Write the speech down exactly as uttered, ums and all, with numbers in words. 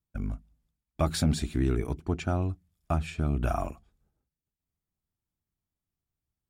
Pak jsem si chvíli odpočal a šel dál.